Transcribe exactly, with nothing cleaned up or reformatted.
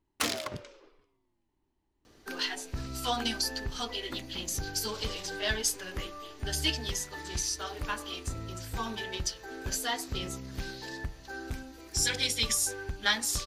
has four nails to hold it in place, so it is very sturdy. The thickness of this storage basket is four millimeters. The size is thirty-six length